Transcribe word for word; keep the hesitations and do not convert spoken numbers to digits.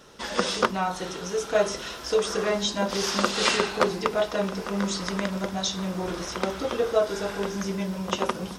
пятнадцать. Взыскать с общей ограниченной ответственностью в пользу Департамента по имущественно-земельным отношениям города Севастополя плату за пользование земельным участком